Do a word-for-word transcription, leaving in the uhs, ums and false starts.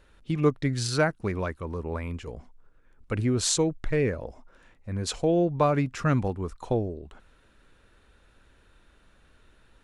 He looked exactly like a little angel, but he was so pale, and his whole body trembled with cold.